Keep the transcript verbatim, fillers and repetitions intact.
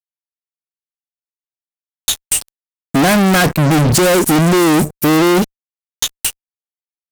Landmark lè jẹ́ ilé eré.